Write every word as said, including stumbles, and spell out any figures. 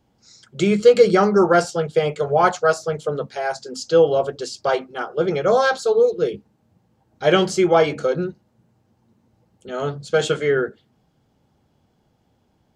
Do you think a younger wrestling fan can watch wrestling from the past and still love it despite not living it? Oh, absolutely. I don't see why you couldn't. You know, especially if you're